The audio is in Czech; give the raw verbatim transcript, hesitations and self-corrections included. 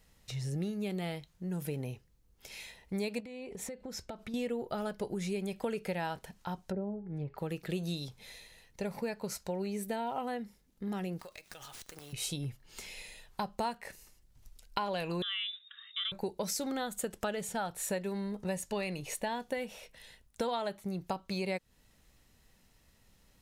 Zmíněné noviny. Někdy se kus papíru ale použije několikrát a pro několik lidí. Trochu jako spolujízda, ale malinko eklahaftnější. A pak, aleluja, roku osmnáct set padesát sedm ve Spojených státech toaletní papír